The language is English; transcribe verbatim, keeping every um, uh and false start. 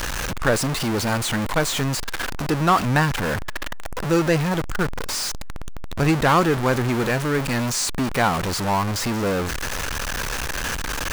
At present he was answering questions that did not matter, though they had a purpose, but he doubted whether he would ever again speak out as long as he lived.